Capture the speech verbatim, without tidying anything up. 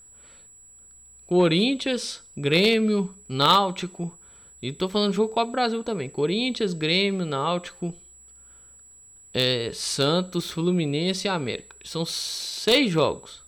Corinthians, Grêmio, Náutico. E tô falando de jogo Copa Brasil também. Corinthians, Grêmio, Náutico, é, Santos, Fluminense e América. São seis jogos.